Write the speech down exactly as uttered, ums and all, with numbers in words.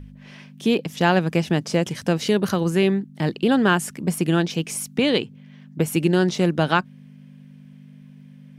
כי אפשר לבקש מהצ'אט לכתוב שיר בחרוזים על אילון מאסק בסגנון שייקספירי, בסגנון של ברק